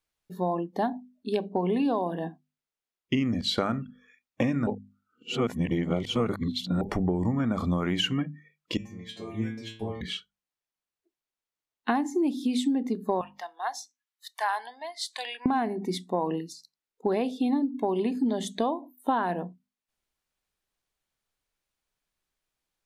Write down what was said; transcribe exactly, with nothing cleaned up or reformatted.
βόλτα για πολλή ώρα. Είναι σαν ένα σορνιρίβαλς όργανισμα που μπορούμε να γνωρίσουμε και την ιστορία της πόλης. Αν συνεχίσουμε τη βόλτα μας, φτάνουμε στο λιμάνι της πόλης, που έχει έναν πολύ γνωστό φάρο.